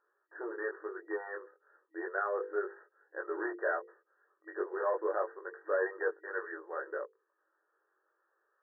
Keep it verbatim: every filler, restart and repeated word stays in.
tune in for the games, the analysis, and the recaps, because we also have some exciting guest interviews lined up.